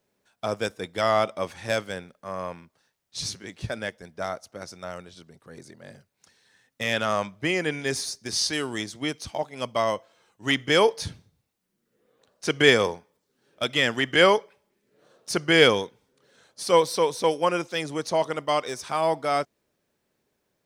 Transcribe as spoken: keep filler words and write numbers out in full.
uh, that the God of heaven, um, just been connecting dots, Pastor Nyron, this has been crazy, man. And um, being in this, this series, we're talking about rebuilt to build. Again, rebuilt to build. So, so, so one of the things we're talking about is how God